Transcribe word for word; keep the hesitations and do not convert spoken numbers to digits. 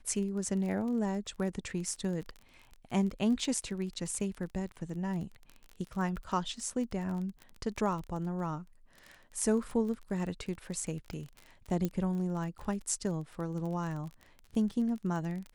sea was a narrow ledge where the tree stood, and anxious to reach a safer bed for the night, he climbed cautiously down to drop on the rock, so full of gratitude for safety that he could only lie quite still for a little while, thinking of Mother